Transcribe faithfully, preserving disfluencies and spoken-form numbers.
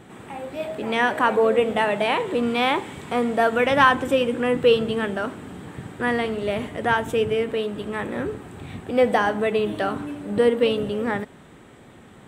പിന്നെ കബോർഡ് ഉണ്ട് അവിടെ. പിന്നെ എന്താ ഇവിടെ താത്ത ചെയ്തിരിക്കുന്ന ഒരു പെയിൻറ്റിങ് ഉണ്ടോ, നല്ലല്ലേ, താത്ത ചെയ്ത പെയിൻറ്റിങ് ആണ്. പിന്നെ ഇതാ ഇവിടെ കേട്ടോ, ഇതൊരു പെയിൻറ്റിങ് ആണ്.